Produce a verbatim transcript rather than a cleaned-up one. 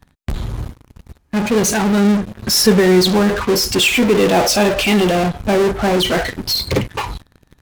After this album, Siberry's work was distributed outside of Canada by Reprise Records.